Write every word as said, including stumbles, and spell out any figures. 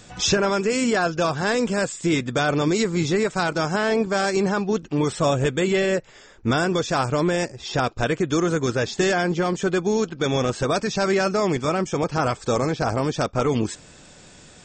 شنونده یلداهنگ هستید، برنامه ویژه فرداهنگ، و این هم بود مصاحبه من با شهرام شب‌پره که دو روز گذشته انجام شده بود به مناسبت شب یلدا. امیدوارم شما طرفداران شهرام شب‌پره و موسیقی